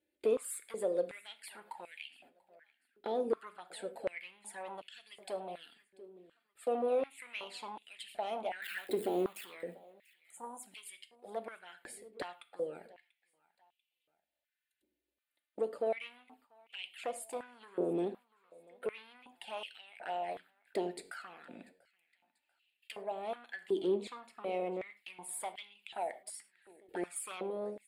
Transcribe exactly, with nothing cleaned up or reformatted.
This is a LibriVox recording. All LibriVox recordings are in the public domain. For more information or to find out how to volunteer, please visit LibriVox dot org. Recording by Kristen Luna, green k r i dot com. The Rime of the Ancient Mariner in Seven Parts by Samuel